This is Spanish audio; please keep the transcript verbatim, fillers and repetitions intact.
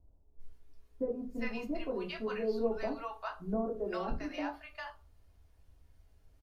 Se distribuye, Se distribuye por el sur de Europa, Europa norte de, norte de África,